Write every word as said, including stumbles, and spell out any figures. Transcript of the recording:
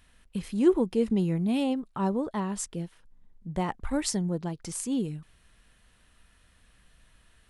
If you will give me your name, I will ask if that person would like to see you.